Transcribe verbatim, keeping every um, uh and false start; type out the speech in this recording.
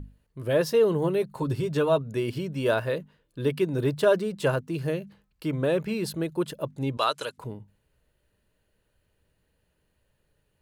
वैसे उन्होंने खुद ही जवाब दे ही दिया है, लेकिन ऋचा जी चाहती हैं कि मैं भी इसमें कुछ अपनी बात रखूँ।